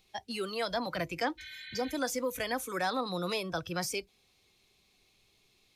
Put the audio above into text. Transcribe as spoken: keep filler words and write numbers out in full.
i Unió Democràtica ja han fet la seva ofrena floral al monument del que va ser